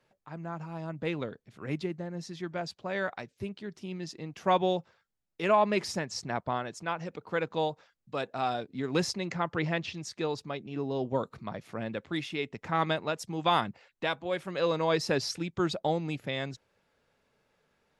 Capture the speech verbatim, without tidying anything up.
I'm not high on Baylor. If Ray J. Dennis is your best player, I think your team is in trouble. It all makes sense, Snap-on. It's not hypocritical, but uh, your listening comprehension skills might need a little work, my friend. Appreciate the comment. Let's move on. That boy from Illinois says Sleepers Only fans.